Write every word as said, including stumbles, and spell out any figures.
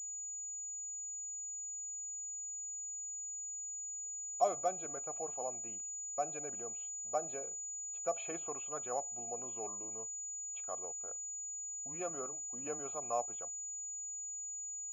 Abi bence metafor falan değil. Bence ne biliyor musun? Bence kitap şey sorusuna cevap bulmanın zorluğunu çıkardı ortaya. Uyuyamıyorum. Uyuyamıyorsam ne yapacağım?